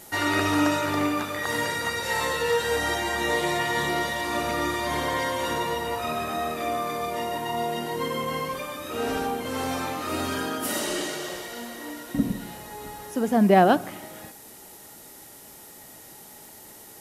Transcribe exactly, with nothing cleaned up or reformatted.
සුබ සන්ධ්‍යාවක්.